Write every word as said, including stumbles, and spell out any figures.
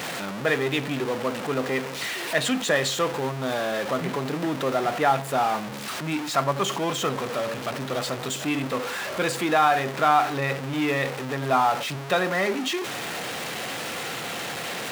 un breve riepilogo un po' di quello che è successo, con eh, qualche contributo dalla piazza di sabato scorso, il corteo che è partito da Santo Spirito per sfilare tra le vie della Città dei Medici.